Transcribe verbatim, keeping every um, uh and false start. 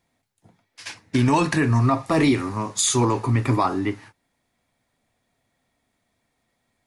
Inoltre non apparirono solo come cavalli.